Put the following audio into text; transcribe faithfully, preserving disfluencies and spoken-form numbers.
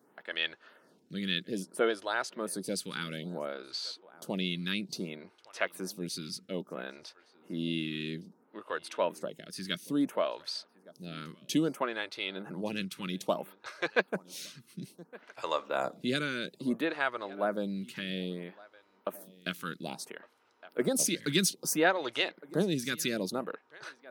Like, I mean, looking at his so his last most successful outing was twenty nineteen, Texas versus Oakland. He records twelve strikeouts. He's got three twelves. Uh, two in twenty nineteen and then one in twenty twelve. I love that. He had a he did have an eleven K effort last year against okay. Se- against Seattle again. Apparently, he's got Seattle's number.